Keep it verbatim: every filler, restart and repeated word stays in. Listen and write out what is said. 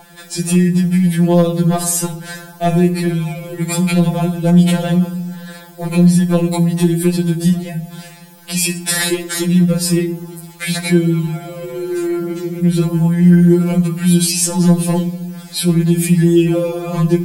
C'était début du mois de mars, avec euh, le grand carnaval, l'ami carême, organisé par le comité des fêtes de Digne, qui s'est très très bien passé, puisque euh, nous avons eu un peu plus de six cents enfants sur le défilé euh, en début.